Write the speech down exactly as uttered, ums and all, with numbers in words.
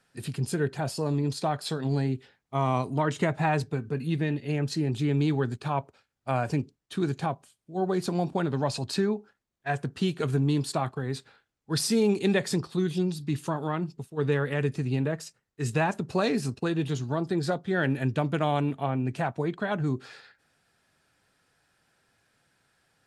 if you consider Tesla meme stock, certainly uh, large cap has, but but even A M C and G M E were the top, uh, I think two of the top four weights at one point of the Russell two at the peak of the meme stock raise. We're seeing index inclusions be front run before they're added to the index. Is that the play? Is the play to just run things up here and, and dump it on, on the cap weight crowd who